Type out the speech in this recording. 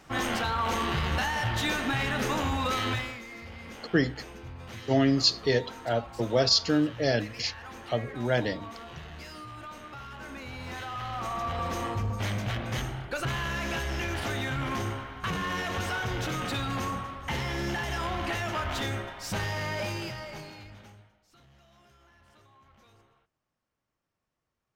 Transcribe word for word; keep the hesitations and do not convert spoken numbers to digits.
Creek joins it at the western edge of Redding.